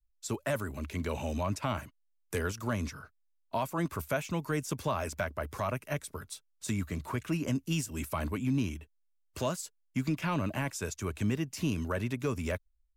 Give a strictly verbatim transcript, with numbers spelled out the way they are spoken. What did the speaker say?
so everyone can go home on time. There's Grainger, offering professional-grade supplies backed by product experts so you can quickly and easily find what you need. Plus, you can count on access to a committed team ready to go the extra